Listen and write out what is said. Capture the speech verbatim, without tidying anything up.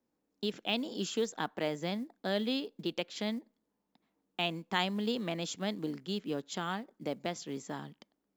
If any issues are present, early detection and timely management will give your child the best result.